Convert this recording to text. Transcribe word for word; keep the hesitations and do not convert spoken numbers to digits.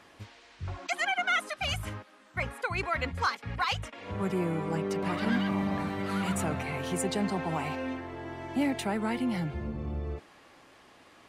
Isn't it a masterpiece? Great storyboard and plot, right? Would you like to pet him? It's okay, he's a gentle boy. Here, try riding him.